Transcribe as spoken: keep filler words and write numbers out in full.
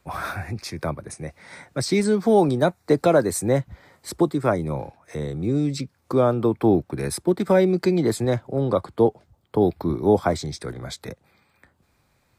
中途半端ですね。まあ、シーズンフォーになってからですね、Spotify の、えー、ミュージック&トークで Spotify 向けにですね、音楽とトークを配信しておりまして、